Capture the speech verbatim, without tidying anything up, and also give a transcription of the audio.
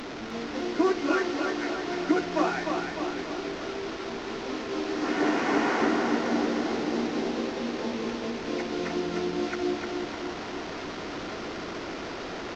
Good luck. Goodbye.